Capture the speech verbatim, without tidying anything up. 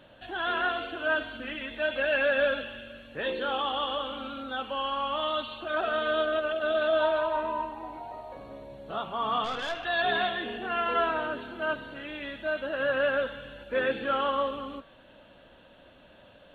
به جان